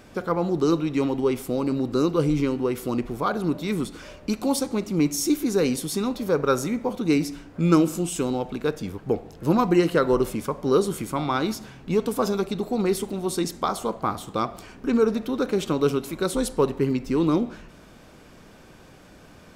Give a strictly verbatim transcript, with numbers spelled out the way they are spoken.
Você acaba mudando o idioma do iPhone, mudando a região do iPhone por vários motivos e, consequentemente, se fizer isso, se não tiver Brasil e português, não funciona o aplicativo. Bom, vamos abrir aqui agora o FIFA Plus, o FIFA Mais, e eu estou fazendo aqui do começo com vocês passo a passo, tá? Primeiro de tudo, a questão das notificações, pode permitir ou não.